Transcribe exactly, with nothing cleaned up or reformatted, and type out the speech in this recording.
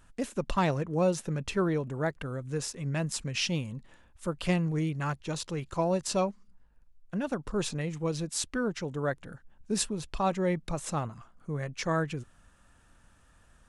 If the pilot was the material director of this immense machine, for can we not justly call it so? Another personage was its spiritual director. This was Padre Passanha, who had charge of